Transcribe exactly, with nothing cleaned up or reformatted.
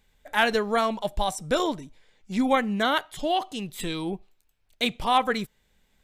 out of the realm of possibility. You are not talking to a poverty